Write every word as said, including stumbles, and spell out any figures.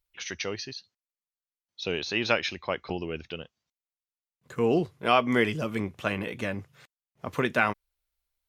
extra choices. So it seems actually quite cool the way they've done it. Cool. I'm really loving playing it again. I put it down